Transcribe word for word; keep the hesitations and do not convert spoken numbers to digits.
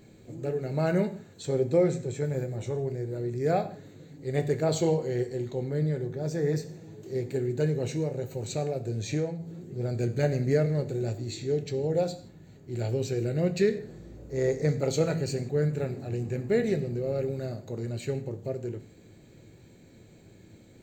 dar una mano, sobre todo en situaciones de mayor vulnerabilidad. En este caso, eh, el convenio lo que hace es eh, que el británico ayuda a reforzar la atención durante el plan invierno entre las dieciocho horas y las doce de la noche, eh, en personas que se encuentran a la intemperie, en donde va a haber una coordinación por parte de los